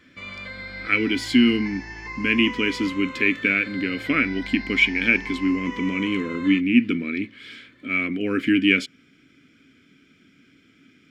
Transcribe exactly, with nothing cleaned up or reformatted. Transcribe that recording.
I would assume many places would take that and go, fine, we'll keep pushing ahead because we want the money or we need the money. Um, or if you're the S